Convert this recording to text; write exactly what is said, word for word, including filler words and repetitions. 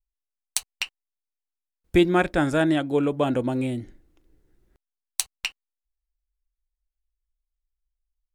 Piny mar Tanzania golo bando mang'eny.